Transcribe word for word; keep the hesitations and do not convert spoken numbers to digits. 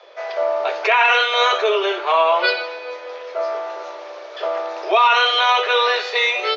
I got an uncle in Holland. What an uncle is he?